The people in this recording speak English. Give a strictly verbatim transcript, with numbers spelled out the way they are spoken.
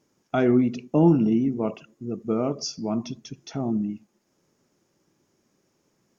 I read only what the birds wanted to tell me.